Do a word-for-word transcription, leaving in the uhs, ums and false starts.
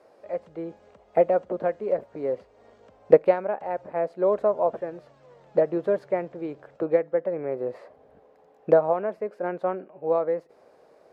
H D at up to thirty F P S. The camera app has loads of options that users can tweak to get better images. The Honor six runs on Huawei's